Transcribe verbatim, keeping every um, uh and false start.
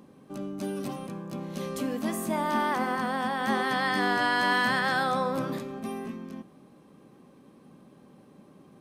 To the sound